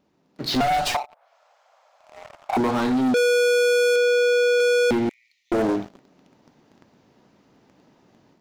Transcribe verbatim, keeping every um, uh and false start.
Kulohani